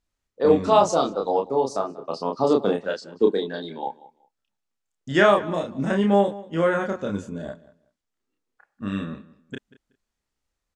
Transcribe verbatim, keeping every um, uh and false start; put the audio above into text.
え、お母さんとかお父さんとか、その家族の人たちも特に何も。いや、まあ、何も言われなかったんですね。うん。